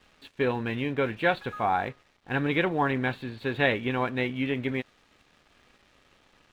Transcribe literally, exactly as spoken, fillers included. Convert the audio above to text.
fill menu and go to justify, and I'm going to get a warning message that says, hey, you know what, Nate, you didn't give me